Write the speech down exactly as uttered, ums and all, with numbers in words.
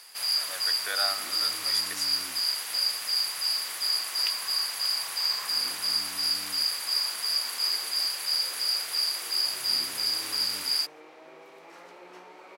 En efecto eran los muisques.